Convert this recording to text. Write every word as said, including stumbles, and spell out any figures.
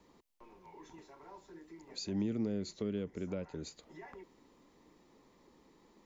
всемирная история предательств